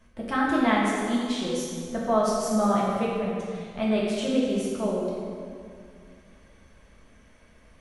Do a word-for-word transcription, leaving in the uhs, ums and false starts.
The countenance is itchiest, the pulse small and frequent, and the extremities cold.